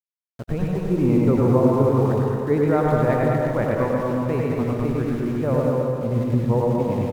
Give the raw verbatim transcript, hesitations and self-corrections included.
A painful beating is overwhelmed the floor. Great drops of agony sweat fell from his face on the paper as he fell in his convulsed agony.